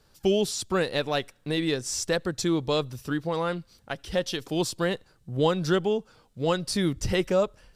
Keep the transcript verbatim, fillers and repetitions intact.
full sprint at like maybe a step or two above the three-point line. I catch it full sprint, one dribble, one, two, take up,